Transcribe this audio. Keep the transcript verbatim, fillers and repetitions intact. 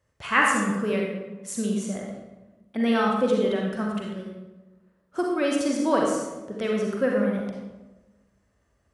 "Passing queer," Smee said, and they all fidgeted uncomfortably. Hook raised his voice, but there was a quiver in it.